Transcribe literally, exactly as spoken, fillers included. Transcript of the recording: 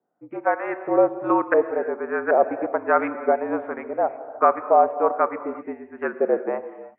उनके गाने थोड़ा स्लो टाइप रहते थे, जैसे अभी के पंजाबी गाने जो सुनेंगे ना काफी फास्ट और काफी तेजी तेजी से चलते रहते हैं।